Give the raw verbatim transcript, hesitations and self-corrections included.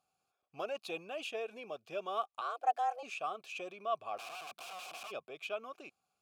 મને ચેન્નઈ શહેરની મધ્યમાં આ પ્રકારની શાંત શેરીમાં ભાડાની અપેક્ષા નહોતી.